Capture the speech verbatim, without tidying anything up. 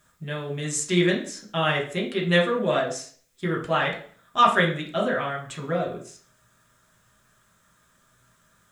"No, Miss Stevens, I think it never was," he replied, offering the other arm to Rose.